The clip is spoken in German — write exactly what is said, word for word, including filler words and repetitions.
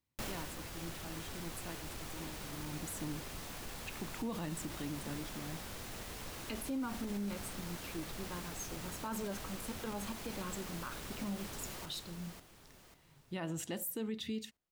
Ja, ist auf jeden Fall 'ne schöne Zeit, jetzt im Sommer da mal 'n bisschen Struktur reinzubringen, sage ich mal. Erzähl mal von dem letzten Retreat. Wie war das so? Was war so das Konzept oder was habt ihr da so gemacht? Wie kann man sich das vorstellen? Ja, also das letzte Retreat